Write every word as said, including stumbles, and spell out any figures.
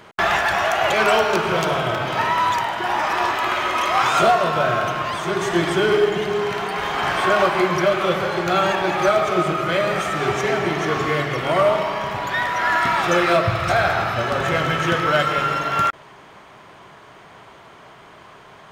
In overtime, Sullivan, sixty-two. King Delta fifty-nine. The Gauchos advance to the championship game tomorrow, setting up half of our championship bracket.